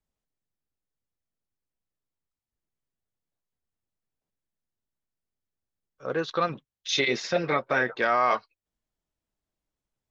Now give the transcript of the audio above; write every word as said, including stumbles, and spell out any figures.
अरे उसका नाम जेसन रहता है क्या?